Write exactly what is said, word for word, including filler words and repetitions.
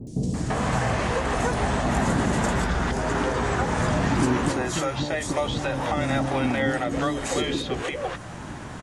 So I've saved most of that pineapple in there, and I broke it loose so people